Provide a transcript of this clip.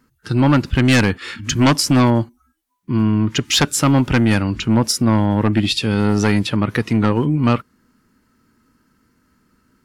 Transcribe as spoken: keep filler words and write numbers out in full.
ten moment premiery, czy mocno, czy przed samą premierą, czy mocno robiliście zajęcia marketingowe,